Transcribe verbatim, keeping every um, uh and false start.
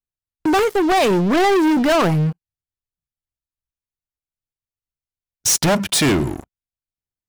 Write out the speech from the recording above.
By the way, where are you going? Step two.